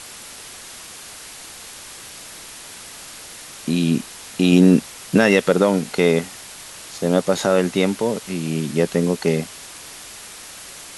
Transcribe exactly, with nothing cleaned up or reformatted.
Y, y Nadia, perdón, que se me ha pasado el tiempo y ya tengo que